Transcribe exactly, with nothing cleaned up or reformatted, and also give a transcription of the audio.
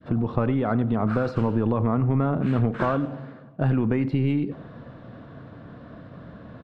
في البخاري عن ابن عباس رضي الله عنهما أنه قال: أهل بيته